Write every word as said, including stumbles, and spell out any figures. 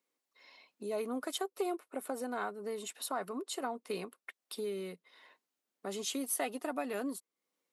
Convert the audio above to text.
E aí nunca tinha tempo pra fazer nada, daí a gente pensou: "Ai, vamos tirar um tempo, porque a gente segue trabalhando".